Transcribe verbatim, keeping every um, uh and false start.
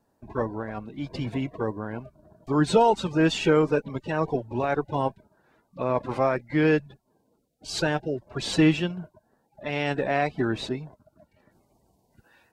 program, the E T V program. The results of this show that the mechanical bladder pump uh, provide good sample precision and accuracy.